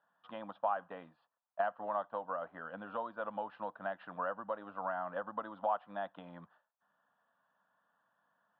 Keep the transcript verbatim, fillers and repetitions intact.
The game was five days after one October out here, and there's always that emotional connection where everybody was around, everybody was watching that game.